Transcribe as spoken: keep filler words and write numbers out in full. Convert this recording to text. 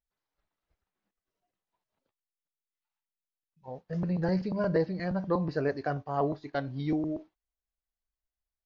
Oh, yang mending diving lah, diving enak dong, bisa lihat ikan paus, ikan hiu.